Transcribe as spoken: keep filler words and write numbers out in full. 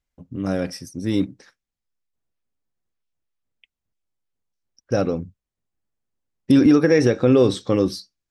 No debe existir. Sí, claro. Y, y lo que te decía con los, con los